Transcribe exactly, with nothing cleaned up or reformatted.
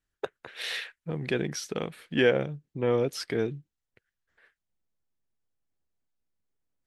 I'm getting stuff. Yeah, no, that's good.